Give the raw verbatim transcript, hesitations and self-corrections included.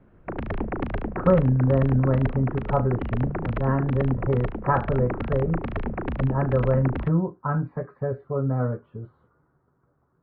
Quinn then went into publishing, abandoned his Catholic faith, and underwent two unsuccessful marriages.